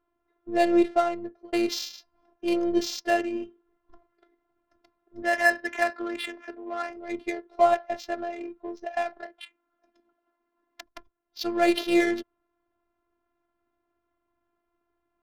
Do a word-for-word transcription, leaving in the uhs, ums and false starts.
Then we find the place in the study that has the calculation for the line right here. Plot S M A equals the average. So right here